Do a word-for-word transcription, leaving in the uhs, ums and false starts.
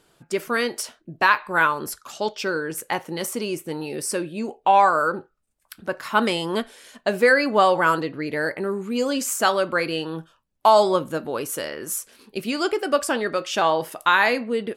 different backgrounds, cultures, ethnicities than you. So you are becoming a very well-rounded reader and really celebrating all of the voices. If you look at the books on your bookshelf, I would